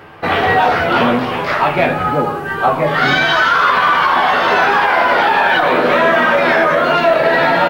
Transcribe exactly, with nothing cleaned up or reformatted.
I'll get it. I'll get it.